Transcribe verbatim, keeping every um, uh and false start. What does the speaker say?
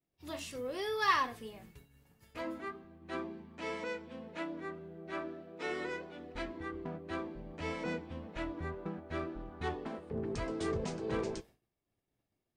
the shrew out of here.